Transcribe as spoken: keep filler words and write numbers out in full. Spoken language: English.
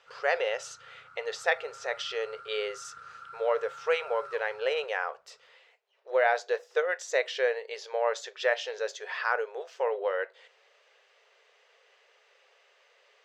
premise, and the second section is more the framework that I'm laying out. Whereas the third section is more suggestions as to how to move forward.